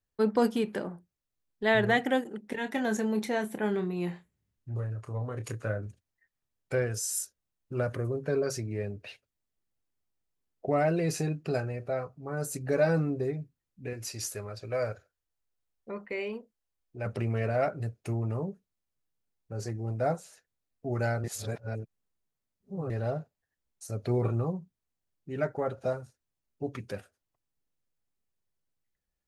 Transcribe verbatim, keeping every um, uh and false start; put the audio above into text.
Muy poquito. La verdad creo, creo que no sé mucho de astronomía. Bueno, pues vamos a ver qué tal. Entonces, la pregunta es la siguiente. ¿Cuál es el planeta más grande del sistema solar? Ok. La primera, Neptuno. La segunda, Urano. La tercera, Saturno. Y la cuarta, Júpiter.